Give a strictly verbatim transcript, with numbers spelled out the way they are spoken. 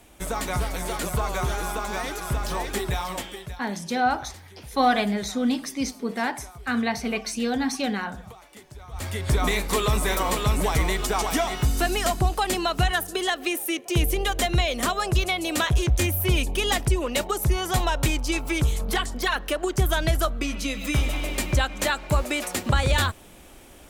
Els Jocs foren els únics disputats amb la selecció nacional. Femi Okonko ni mavirus bila V C T, sindo the main, hao wengine ni ma E T C. Kila tune ebu sizo ma B G V, Jack Jack ebu cheza nezo B G V, Jack Jack kwa beat mbaya.